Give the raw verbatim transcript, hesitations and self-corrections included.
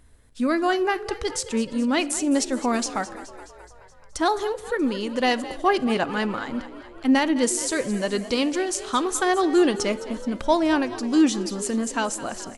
You are going back to Pitt Street, you might see Mister Horace Harker. Tell him from me that I have quite made up my mind, and that it is certain that a dangerous, homicidal lunatic with Napoleonic delusions was in his house last night.